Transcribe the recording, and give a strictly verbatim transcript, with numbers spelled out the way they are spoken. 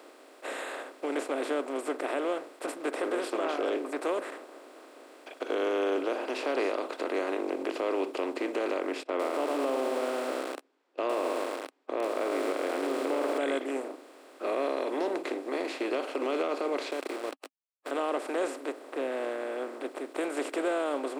ونسمع شوية مزيكا حلوة. بتحب تسمع جيتار؟ أه لا احنا شرقي اكتر يعني من الجيتار والتنطيط ده، لا مش تبع. طبلة و اه اه قوي بقى يعني مزمار بلدي. اه ممكن ماشي داخل، ما ده يعتبر شرقي برضه. انا اعرف ناس بت بتنزل كده مزمار